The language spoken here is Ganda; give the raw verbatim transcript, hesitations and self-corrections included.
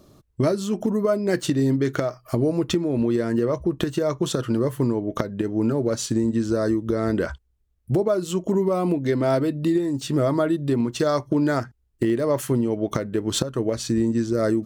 Bazzukulu ba Nakirembeka ab'omutima omuyanja bakutte kyakusatu ne bafuna obukadde buna obwa siringi za Uganda. Bo bazzukulu ba Mugema abeddira enkima bamalidde mu kyakuna era bafunye obukadde busatu obwa siringi za Uganda.